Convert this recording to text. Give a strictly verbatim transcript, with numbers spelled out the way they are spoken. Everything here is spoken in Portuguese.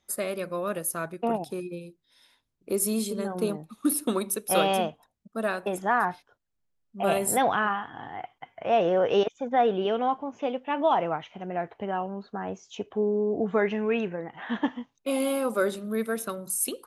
série agora, sabe? É, Porque exige, né, não tempo. mesmo. São muitos episódios, e É, muitas temporadas. exato. É, Mas não, a, é, eu, esses aí eu não aconselho pra agora. Eu acho que era melhor tu pegar uns mais tipo o Virgin River, né? é, o Virgin River são cinco